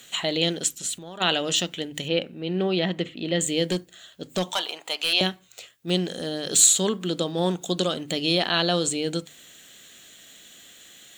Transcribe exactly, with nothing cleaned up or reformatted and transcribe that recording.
حاليا استثمار على وشك الانتهاء منه يهدف إلى زيادة الطاقة الإنتاجية من الصلب لضمان قدرة إنتاجية أعلى وزيادة